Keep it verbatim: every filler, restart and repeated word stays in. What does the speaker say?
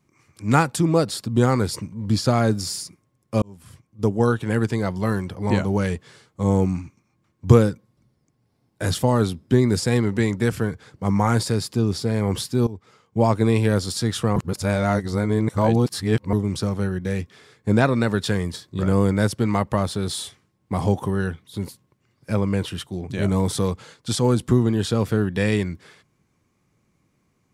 Not too much, to be honest, besides of the work and everything I've learned along yeah. the way. Um, but as far as being the same and being different, my mindset's still the same. I'm still walking in here as a sixth round because I didn't call it, skip, move himself every day. And that'll never change, you right. know, and that's been my process my whole career since elementary school, yeah. you know. So just always proving yourself every day and